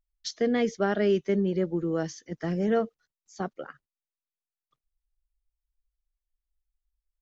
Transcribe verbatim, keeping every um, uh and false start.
Hasten naiz barre egiten nire buruaz, eta gero, zapla.